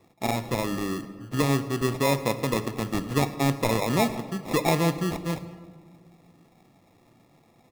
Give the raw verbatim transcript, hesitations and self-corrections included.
Enfin, le l'âge de départ, ça ressemble à quelqu'un de bien inférieur. Non, c'est plus qu'un dentiste.